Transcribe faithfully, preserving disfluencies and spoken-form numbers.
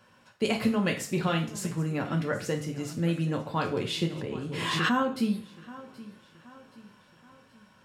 The economics behind supporting our underrepresented is maybe not quite what it should be. How do you,